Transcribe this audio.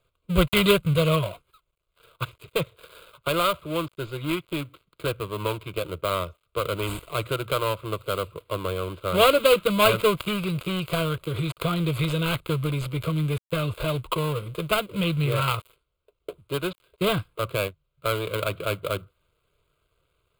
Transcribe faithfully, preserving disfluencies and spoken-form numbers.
But you didn't at all. I, I laughed once. There's a YouTube clip of a monkey getting a bath, but I mean, I could have gone off and looked that up on my own time. What about the Michael um, Keegan Key character, who's kind of, he's an actor, but he's becoming this self-help guru? That made me yeah. laugh. Did it? Yeah. Okay. I, I, I, I,